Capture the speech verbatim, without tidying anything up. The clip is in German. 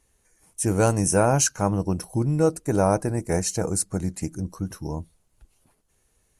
Zur Vernissage kamen rund hundert geladene Gäste aus Politik und Kultur.